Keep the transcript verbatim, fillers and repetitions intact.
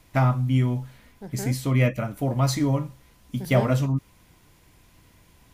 cambio, esta Ujú, historia de transformación y que ujú. ahora son